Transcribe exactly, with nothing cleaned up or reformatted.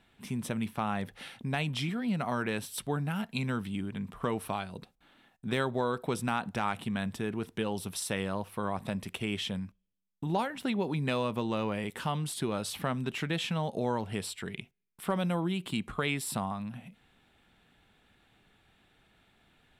nineteen seventy-five, Nigerian artists were not interviewed and profiled. Their work was not documented with bills of sale for authentication. Largely what we know of Olowe comes to us from the traditional oral history, from a Noriki praise song.